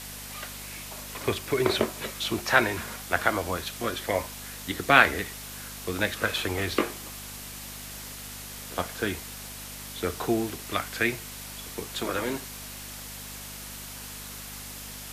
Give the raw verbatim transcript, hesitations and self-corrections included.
plus putting some, some tannin, and I can't remember what it's, what it's for. You could buy it, but the next best thing is black tea. So cooled black tea, so put two of them in.